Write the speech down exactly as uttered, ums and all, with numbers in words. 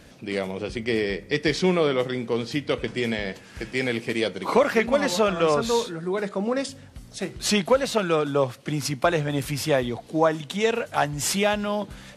digamos, así que este es uno de los rinconcitos que tiene, que tiene el geriátrico. Jorge, ¿cuáles son los, los lugares comunes? Sí. Sí, ¿cuáles son los, los principales beneficiarios? ¿Cualquier anciano